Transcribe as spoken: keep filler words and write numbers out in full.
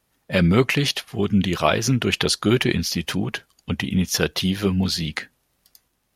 Ermöglicht wurden die Reisen durch das Goethe-Institut und die Initiative Musik.